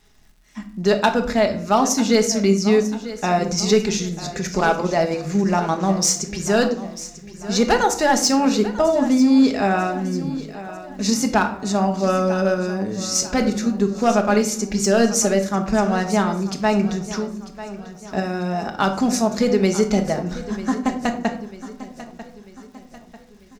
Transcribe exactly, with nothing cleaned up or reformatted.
de à peu près vingt sujets sous les yeux, euh, des sujets que je, que je pourrais aborder avec vous là maintenant dans cet épisode. J'ai pas d'inspiration, j'ai pas envie, euh, je sais pas, genre, euh, je sais pas du tout de quoi va parler cet épisode. Ça va être un peu, à mon avis, un micmac de tout, euh, un concentré de mes états d'âme.